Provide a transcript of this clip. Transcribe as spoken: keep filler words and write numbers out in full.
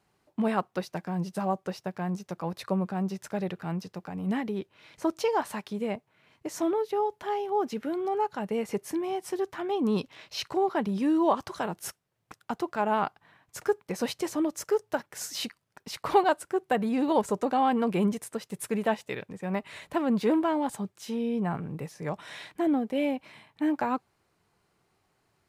もやっとした感じ、ざわっとした感じとか、落ち込む感じ、疲れる感じとかになり、そっちが先で、でその状態を自分の中で説明するために思考が理由を後からつ後から作って、そしてその作った思考が作った理由を外側の現実として作り出してるんですよね。多分順番はそっちなんですよ。なのでなんか